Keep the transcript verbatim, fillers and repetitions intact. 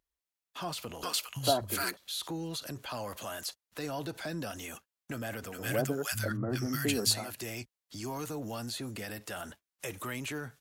Hospitals, Hospitals factories, schools, and power plants, they all depend on you. No matter the, no matter weather, the weather, emergency, emergency of day, you're the ones who get it done. At Grainger,